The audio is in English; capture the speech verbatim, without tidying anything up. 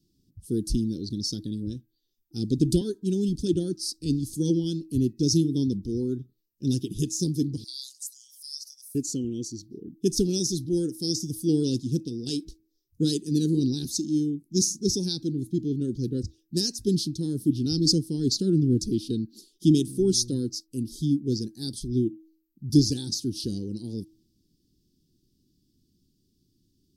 for a team that was going to suck anyway. Uh, but the dart, you know, when you play darts and you throw one and it doesn't even go on the board and like it hits something behind. Hits someone else's board. Hits someone else's board. It falls to the floor like you hit the light, right? And then everyone laughs at you. This this will happen with people who've never played darts. That's been Shintaro Fujinami so far. He started in the rotation. He made four starts and he was an absolute disaster show in all of